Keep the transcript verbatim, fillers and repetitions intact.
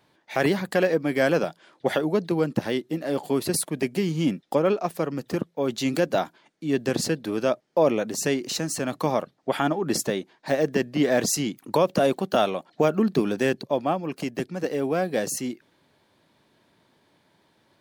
xeryaha kale ee magaalada waxay uga duwan tahay in ay qoysasku degan yihiin qolal afar mitir oo jiingad ah iyo darsadooda oo la dhisay shan sano ka hor waxaana u dhistay hay'adda D R C goobta ay ku taalo waa dhul dawladeed oo maamulkii degmada ee waagaasi